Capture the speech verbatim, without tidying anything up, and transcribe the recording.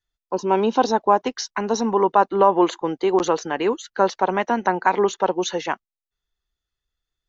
Els mamífers aquàtics han desenvolupat lòbuls contigus als narius que els permeten tancar-los per bussejar.